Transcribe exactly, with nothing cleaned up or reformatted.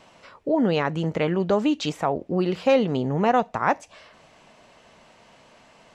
Unuia dintre Ludovicii sau Wilhelmii numerotați